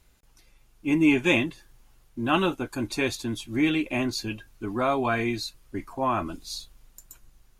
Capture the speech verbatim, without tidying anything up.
In the event, none of the contestants really answered the railway's requirements.